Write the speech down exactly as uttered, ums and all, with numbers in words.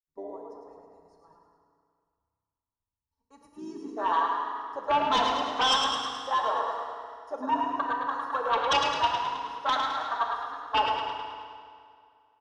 born to make things right. It's easy now to bend my big brown shadows, to move from the place where there was nothing to start to become a street light.